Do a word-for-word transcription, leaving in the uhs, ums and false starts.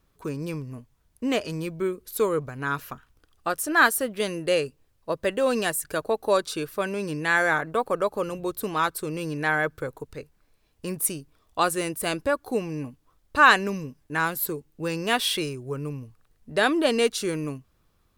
kwenyim no na enyibir so reba n'afa. Ɔtena ase dwen dɛ ɔpɛ dɛ onya sika kɔkɔɔ kyerefo no nyinara a dɔkɔdɔkɔ no botum ato no nyinara prɛko pɛ. Nti ɔdze ntɛmpɛ kum no paa no mu nanso wanya hwee wɔ no mu. Dam da n'ekyir no